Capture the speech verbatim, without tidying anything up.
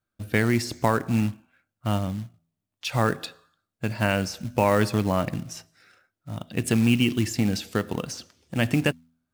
very Spartan um, chart that has bars or lines, uh, it's immediately seen as frivolous. And I think that